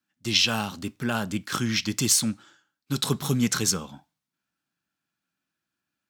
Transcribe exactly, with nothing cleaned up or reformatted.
Des jarres, des plats, des cruches, des tessons, notre premier trésor.